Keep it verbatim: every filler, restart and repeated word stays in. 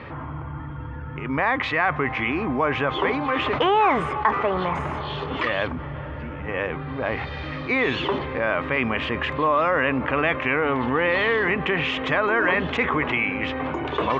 Max Apogee was a famous... Is a famous... Uh, uh, is a famous explorer and collector of rare interstellar antiquities.